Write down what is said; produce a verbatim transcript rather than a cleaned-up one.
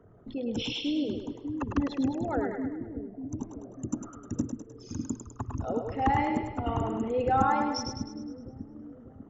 Getting sheep. There's more. Okay. Um, hey guys.